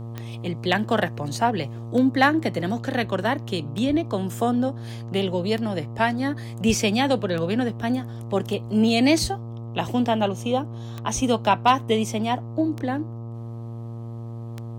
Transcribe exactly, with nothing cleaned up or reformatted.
El plan corresponsable, un plan que tenemos que recordar que viene con fondos del Gobierno de España, diseñado por el Gobierno de España, porque ni en eso la Junta de Andalucía ha sido capaz de diseñar un plan